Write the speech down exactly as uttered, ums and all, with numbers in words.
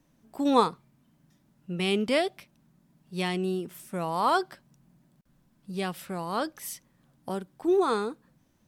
कुआं, मेंढक यानी फ्रॉग या फ्रॉग्स, और कुआं